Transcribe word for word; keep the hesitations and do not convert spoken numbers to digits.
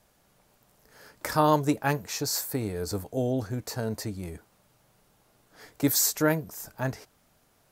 Calm the anxious fears of all who turn to you. Give strength and